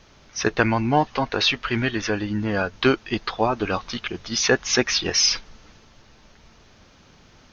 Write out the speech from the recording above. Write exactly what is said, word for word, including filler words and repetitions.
Cet amendement tend à supprimer les alinéas deux et trois de l'article dix-sept sexies.